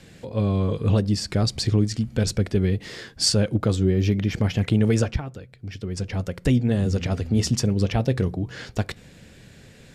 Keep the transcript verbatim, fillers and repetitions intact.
hlediska, z psychologické perspektivy se ukazuje, že když máš nějaký nový začátek, může to být začátek týdne, začátek měsíce nebo začátek roku, tak